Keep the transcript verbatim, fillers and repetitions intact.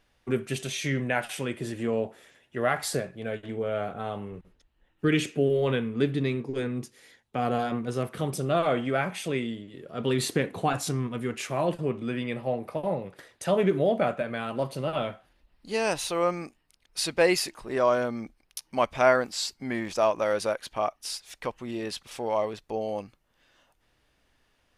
would have just assumed naturally because of your your accent. You know, you were um, British born and lived in England. But um, as I've come to know, you actually, I believe, spent quite some of your childhood living in Hong Kong. Tell me a bit more about that, man. I'd love to know. Yeah, so um, so basically, I um, my parents moved out there as expats a couple of years before I was born,